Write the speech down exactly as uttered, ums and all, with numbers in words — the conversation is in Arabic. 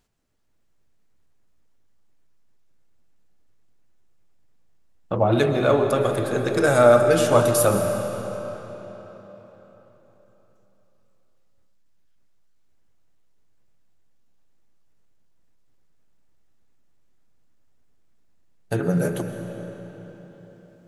طب علمني الاول. طيب هتكسب انت كده، هتغش وهتكسبني. تقريبا لعبت